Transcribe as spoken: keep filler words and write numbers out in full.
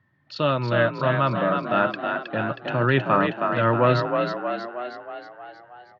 Suddenly remembered that in Tarifa there was